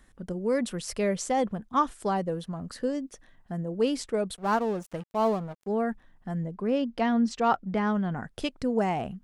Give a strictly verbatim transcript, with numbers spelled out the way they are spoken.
But the words were scarce said when off fly those monks' hoods, and the waist ropes rattle as they fall on the floor, and the grey gowns drop down and are kicked away.